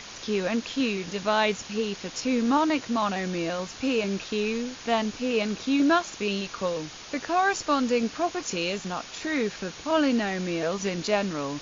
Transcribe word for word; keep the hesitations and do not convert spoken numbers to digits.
Q and Q divides P for two monic monomials P and Q, then P and Q must be equal. The corresponding property is not true for polynomials in general.